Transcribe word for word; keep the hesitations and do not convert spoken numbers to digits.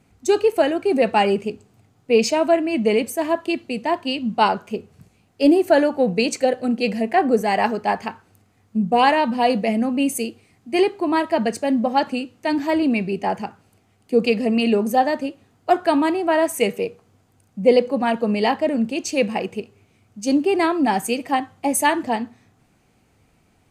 जो कि फलों के व्यापारी थे। पेशावर में दिलीप साहब के पिता के बाग थे। इन्हीं फलों को बेचकर उनके घर का गुजारा होता था। बारह भाई बहनों में से दिलीप कुमार का बचपन बहुत ही तंगहाली में बीता था, क्योंकि घर में लोग ज़्यादा थे और कमाने वाला सिर्फ एक। दिलीप कुमार को मिलाकर उनके छह भाई थे, जिनके नाम नासिर खान, एहसान खान,